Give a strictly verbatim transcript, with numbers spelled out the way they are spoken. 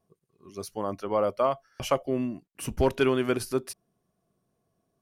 răspund la întrebarea ta. Așa cum suporterii universității